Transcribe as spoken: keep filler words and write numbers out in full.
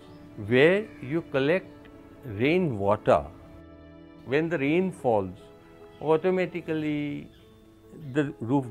where you collect rain water. When the rain falls, automatically the roof